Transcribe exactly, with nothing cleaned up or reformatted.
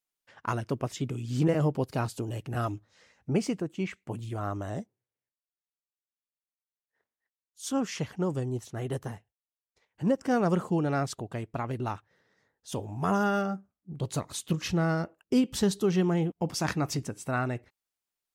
Ale to patří do jiného podcastu, ne k nám. My si totiž podíváme, co všechno vevnitř najdete. Hnedka na vrchu na nás koukají pravidla. Jsou malá, docela stručná, i přesto, že mají obsah na třicet stránek,